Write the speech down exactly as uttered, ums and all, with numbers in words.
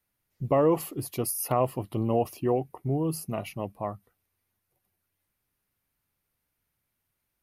Burroughs is just south of the North York Moors National Park.